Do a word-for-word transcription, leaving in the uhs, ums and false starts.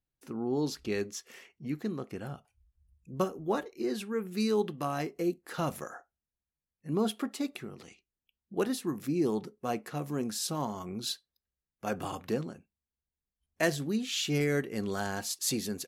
the rules, kids. You can look it up. But what is revealed by a cover? And most particularly, what is revealed by covering songs by Bob Dylan? As we shared in last season's